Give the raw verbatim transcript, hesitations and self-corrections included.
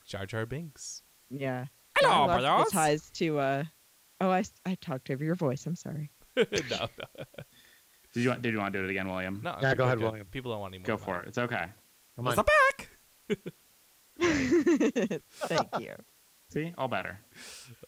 Jar Jar Binks. Yeah. Hello, I love the ties to. Uh... Oh, I, I talked over your voice. I'm sorry. no, no. Did you want? Did you want to do it again, William? No. Yeah, go ahead, good. William. People don't want any more. Go for it. It's okay. Come on. back. Thank you. See, all better.